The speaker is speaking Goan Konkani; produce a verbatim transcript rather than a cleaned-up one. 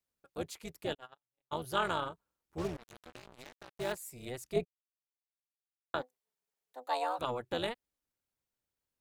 अचकीत केलां हें हांव जाणां, पूण त्या सी.एस.के. क तुका येवंक आवडटलें?